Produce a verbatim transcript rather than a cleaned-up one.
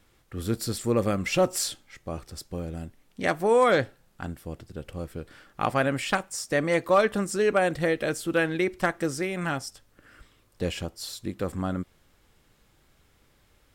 »Du sitzest wohl auf einem Schatz«, sprach das Bäuerlein. »Jawohl«, antwortete der Teufel, »auf einem Schatz, der mehr Gold und Silber enthält, als du deinen Lebtag gesehen hast.« »Der Schatz liegt auf meinem